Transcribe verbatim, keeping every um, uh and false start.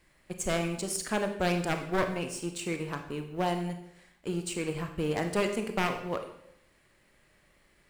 Just kind of brain dump what makes you truly happy. When are you truly happy? And don't think about what